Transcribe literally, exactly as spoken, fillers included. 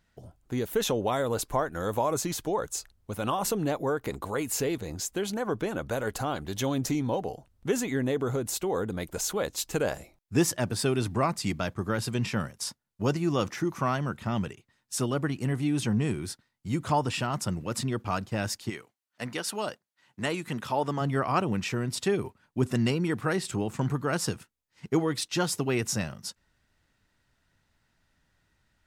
the official wireless partner of Odyssey Sports. With an awesome network and great savings, there's never been a better time to join T-Mobile. Visit your neighborhood store to make the switch today. This episode is brought to you by Progressive Insurance. Whether you love true crime or comedy, celebrity interviews or news, you call the shots on what's in your podcast queue. And guess what? Now you can call them on your auto insurance too, with the Name Your Price tool from Progressive. It works just the way it sounds.